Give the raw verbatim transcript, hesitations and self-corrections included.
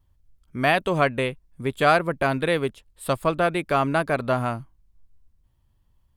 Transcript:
ਮੈਂ ਤੁਹਾਡੇ ਵਿਚਾਰ ਵਟਾਂਦਰੇ ਵਿੱਚ ਸਫਲਤਾ ਦੀ ਕਾਮਨਾ ਕਰਦਾ ਹਾਂ।